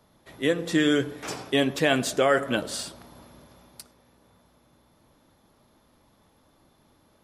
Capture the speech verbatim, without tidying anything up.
into intense darkness.